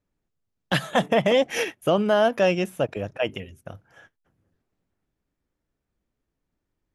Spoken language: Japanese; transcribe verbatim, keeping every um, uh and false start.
えそんな解決策が書いてるんですか？